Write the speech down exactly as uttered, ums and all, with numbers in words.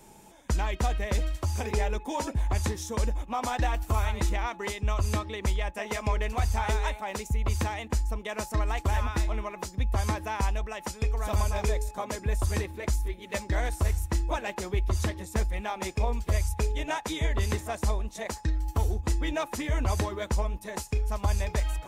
Night or day, cause the girl could and she should. Mama that fine, can't breathe, nothing ugly. Me I tell you more than one time. I finally see the sign. Some girls so I like climb. Only one of the big time as I know life is a little around. Some on the vex, come me bliss with the flex. Figure them girls sex. Well like a wicked, check yourself in on me complex. You're not here, then it's a sound check. Oh, we not fear no boy we contest. Some on the vex.